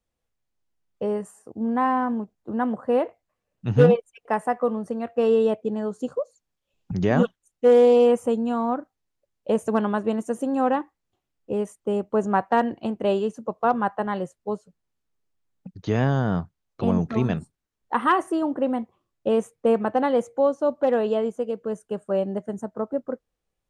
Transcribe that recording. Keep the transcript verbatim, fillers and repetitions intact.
Es una mu una mujer que Ujú. se casa con un señor que ella ya tiene dos hijos, y ¿Ya? este señor, este, bueno, más bien esta señora, este, pues matan entre ella y su papá, matan al esposo. Ya, como en un crimen. Entonces ajá, sí, un crimen. Este, matan al esposo, pero ella dice que, pues, que fue en defensa propia por